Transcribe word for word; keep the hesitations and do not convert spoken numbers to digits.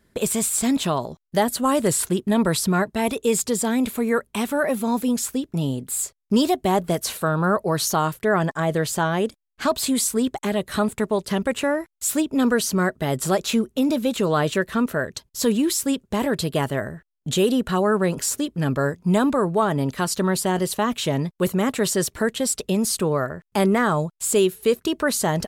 is essential. That's why the Sleep Number Smart Bed is designed for your ever-evolving sleep needs. Need a bed that's firmer or softer on either side? Helps you sleep at a comfortable temperature? Sleep Number Smart Beds let you individualize your comfort, so you sleep better together. J D Power ranks Sleep Number number one in customer satisfaction with mattresses purchased in-store. And now, save fifty percent